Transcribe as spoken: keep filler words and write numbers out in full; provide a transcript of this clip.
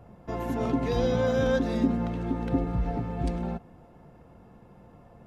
Forgetting.